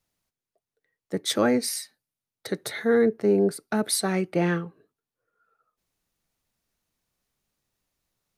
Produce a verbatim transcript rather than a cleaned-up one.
The choice to turn things upside down.